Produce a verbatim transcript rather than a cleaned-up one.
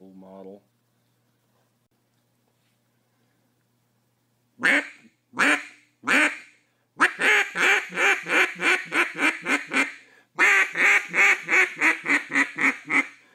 Old model.